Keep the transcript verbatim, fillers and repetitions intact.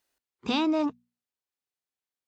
定年